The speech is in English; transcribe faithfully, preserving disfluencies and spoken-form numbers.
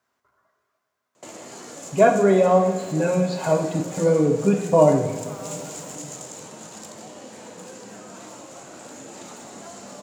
Gabrielle knows how to throw a good party.